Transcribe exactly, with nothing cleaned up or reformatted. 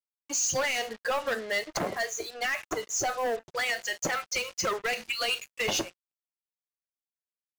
Iceland government has enacted several plans attempting to regulate fishing.